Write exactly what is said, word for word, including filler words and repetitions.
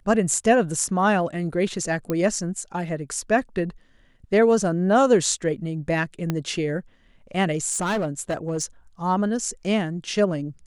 But instead of the smile and gracious acquiescence I had expected, there was another straightening back in the chair and a silence that was ominous and chilling.